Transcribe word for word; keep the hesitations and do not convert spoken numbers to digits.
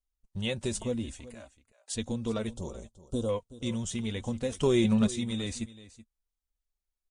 Niente squalifica. Secondo la Rettore, però, in un simile contesto e in una simile situazione